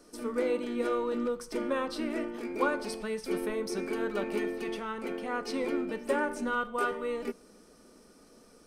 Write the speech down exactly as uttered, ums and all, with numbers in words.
For radio and looks to match it. What just plays for fame, so good luck if you're trying to catch him. But that's not what we're